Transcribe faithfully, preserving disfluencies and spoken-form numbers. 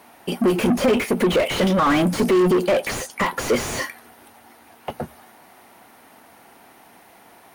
we can take the projection line to be the x-axis.